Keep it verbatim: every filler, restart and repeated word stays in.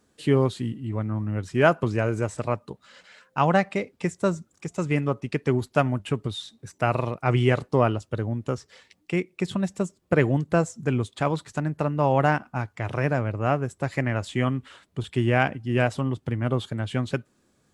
colegios y, y bueno, universidad, pues ya desde hace rato. Ahora, ¿qué, qué, estás, ¿qué estás viendo a ti que te gusta mucho pues, estar abierto a las preguntas? ¿Qué, ¿Qué son estas preguntas de los chavos que están entrando ahora a carrera, verdad? Esta generación, pues que ya, ya son los primeros, generación Z,